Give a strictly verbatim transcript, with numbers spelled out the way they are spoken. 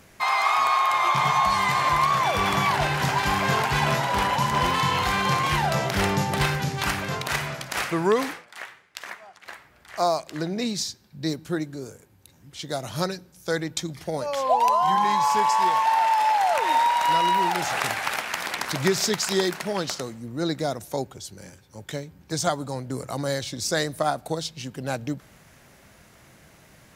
The Root, uh, Lanice did pretty good. She got one hundred thirty-two points. Oh. You need sixty-eight. Now, Lanice, listen to me. To get sixty-eight points, though, you really got to focus, man, okay? This is how we're going to do it. I'm going to ask you the same five questions you cannot do.